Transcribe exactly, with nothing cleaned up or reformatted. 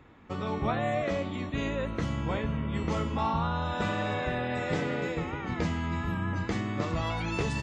The way you did when you were mine.